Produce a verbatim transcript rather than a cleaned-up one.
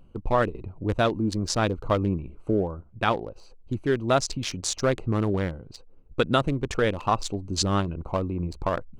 departed without losing sight of Carlini, for, doubtless, he feared lest he should strike him unawares, but nothing betrayed a hostile design on Carlini's part.